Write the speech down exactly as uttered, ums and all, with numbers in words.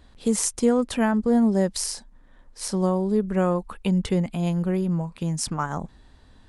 His still trembling lips slowly broke into an angry, mocking smile.